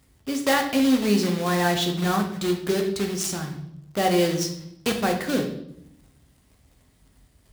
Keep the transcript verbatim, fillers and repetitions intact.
Is that any reason why I should not do good to his son? That is, if I could.